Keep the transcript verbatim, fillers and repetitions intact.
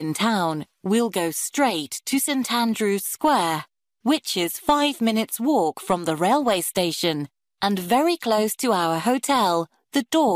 in town, we'll go straight to St Andrew's Square, which is five minutes' walk from the railway station and very close to our hotel, the Door.